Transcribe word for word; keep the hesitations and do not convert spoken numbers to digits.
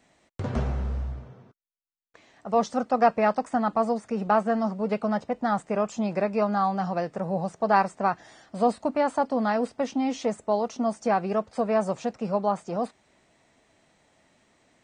Vo štvrtok a piatok sa na pazovských bazénoch bude konať pätnásty ročník regionálneho veľtrhu hospodárstva. Zoskupia sa tu najúspešnejšie spoločnosti a výrobcovia zo všetkých oblastí hospodárstva.